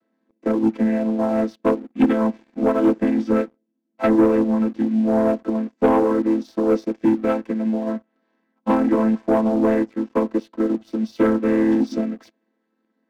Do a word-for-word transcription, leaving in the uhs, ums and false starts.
that we can analyze. But, you know, one of the things that I really want to do more of going forward is solicit feedback in a more ongoing formal way through focus groups and surveys and